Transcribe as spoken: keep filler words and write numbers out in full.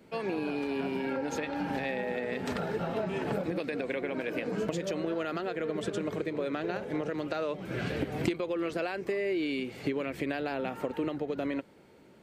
Y no sé, eh, muy contento, creo que lo merecíamos. Hemos hecho muy buena manga, creo que hemos hecho el mejor tiempo de manga, hemos remontado tiempo con los de delante y, y bueno, al final la, la fortuna un poco también